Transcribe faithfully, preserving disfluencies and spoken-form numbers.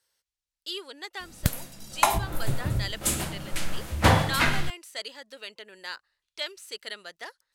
ఈ ఉన్నతాంశము జిన్వాంగ్ వద్ద నలభై మీటర్ల నుండి నాగాలాండ్ సరిహద్దు వెంటనున్న టెంప్ శిఖరం వద్ద